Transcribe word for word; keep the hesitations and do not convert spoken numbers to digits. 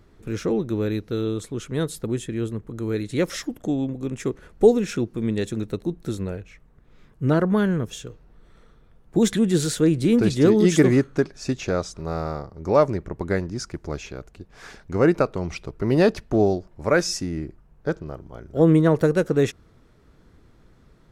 Пришел и говорит: слушай, мне надо с тобой серьезно поговорить. Я в шутку ему говорю: что, пол решил поменять? Он говорит: откуда ты знаешь? Нормально все. Пусть люди за свои деньги То есть делают... Игорь что... Виттель сейчас на главной пропагандистской площадке говорит о том, что поменять пол в России — это нормально. Он менял тогда, когда еще...